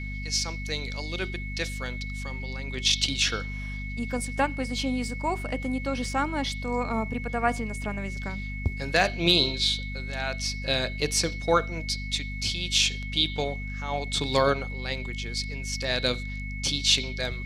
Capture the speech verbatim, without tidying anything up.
is something a little bit different from a language teacher. И консультант по изучению языков — это не то же самое, что преподаватель иностранного языка. And that means that uh, it's important to teach people how to learn languages instead of teaching them